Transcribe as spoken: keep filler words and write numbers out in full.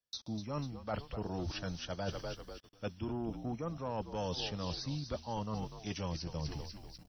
گویان بر تو روشن شود و دروغگویان را بازشناسی به آنان اجازه دادی.